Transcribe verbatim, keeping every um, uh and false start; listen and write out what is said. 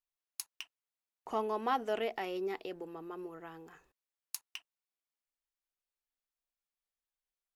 Kong'o madhore ahinya e boma ma Murang'a